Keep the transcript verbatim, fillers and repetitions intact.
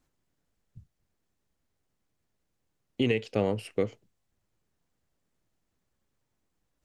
İnek tamam süper.